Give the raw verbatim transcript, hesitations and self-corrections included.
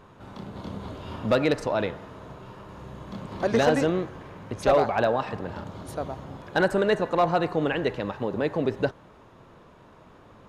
باقي لك سؤالين لازم تجاوب سبعة. على واحد منها. سبعة. أنا تمنيت القرار هذا يكون من عندك يا محمود، ما يكون بتدخل